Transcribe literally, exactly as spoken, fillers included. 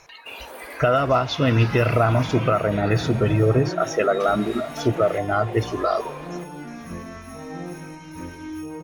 Cada vaso emite ramas suprarrenales superiores hacia la glándula suprarrenal de su lado.